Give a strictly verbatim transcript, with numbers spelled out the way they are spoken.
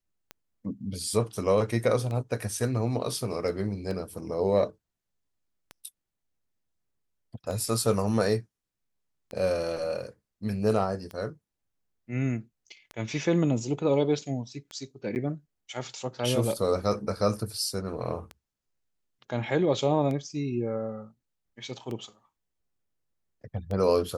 بالظبط، اللي هو كيكه اصلا حتى كسن هم اصلا قريبين مننا، فاللي هو تحس اصلا ان هم ايه، آه مننا عادي، فاهم. امم كان في فيلم نزلوه كده قريب اسمه سيكو سيكو تقريبا، مش عارف اتفرجت عليه ولا لا. شفت، دخلت دخلت في السينما اه. كان حلو عشان انا نفسي آه، نفسي ادخله بصراحه. كان حلو قوي